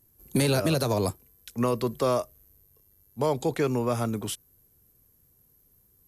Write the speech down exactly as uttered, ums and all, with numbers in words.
Millä, millä tavalla? No tota, mä oon kokenut vähän niinku